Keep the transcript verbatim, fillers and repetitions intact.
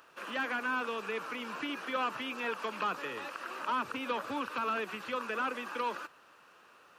Y ha ganado de principio a fin el combate. Ha sido justa la decisión del árbitro.